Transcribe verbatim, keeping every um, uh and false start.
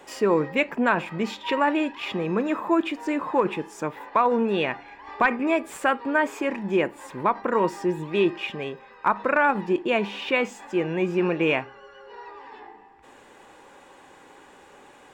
Все, век наш бесчеловечный, мне хочется и хочется вполне поднять со дна сердец вопрос извечный о правде и о счастье на земле.